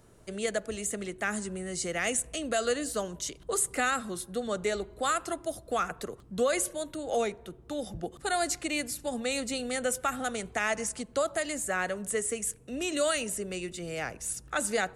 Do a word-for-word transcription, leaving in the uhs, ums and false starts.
Academia da Polícia Militar de Minas Gerais, em Belo Horizonte. Os carros do modelo quatro por quatro dois ponto oito turbo foram adquiridos por meio de emendas parlamentares que totalizaram dezesseis milhões e meio de reais. As viaturas